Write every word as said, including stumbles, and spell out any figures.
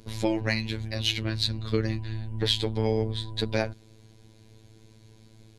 a full range of instruments including crystal bowls, Tibetan